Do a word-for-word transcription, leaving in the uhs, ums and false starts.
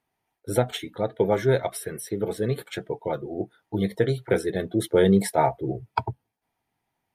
Za příklad považuje absenci vrozených předpokladů u některých prezidentů Spojených států.